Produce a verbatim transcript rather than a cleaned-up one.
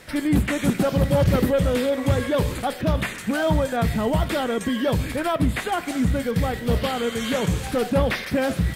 These niggas double them off that brotherhood way, yo. I come real and that's how I gotta be, yo. And I be shocking these niggas like Nirvana and yo. So don't test